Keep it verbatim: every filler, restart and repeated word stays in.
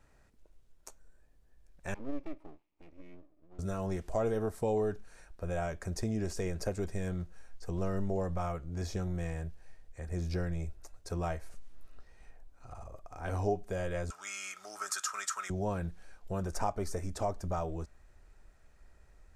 And I'm really thankful that he was not only a part of Ever Forward, but that I continue to stay in touch with him to learn more about this young man and his journey to life. Uh, I hope that as we move into twenty twenty-one, one of the topics that he talked about was